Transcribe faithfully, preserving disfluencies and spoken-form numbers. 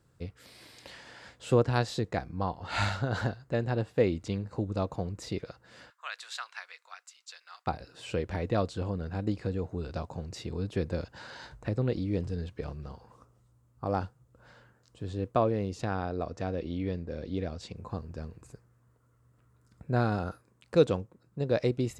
说他是感冒，但是他的肺已经呼不到空气了。后来就上台北挂急诊，然后把水排掉之后呢，他立刻就呼得到空气。我就觉得台东的医院真的是不要闹。好啦，就是抱怨一下老家的医院的医疗情况这样子。那各种那个 A B C